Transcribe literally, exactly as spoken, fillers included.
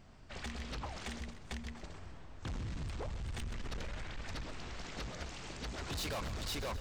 위치각 위치각